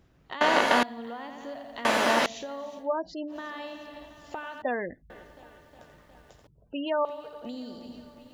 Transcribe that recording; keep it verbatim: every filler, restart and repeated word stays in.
I am lost and so watching my father feel me.